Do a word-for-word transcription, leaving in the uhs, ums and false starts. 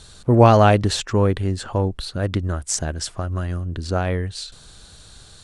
For while I destroyed his hopes, I did not satisfy my own desires.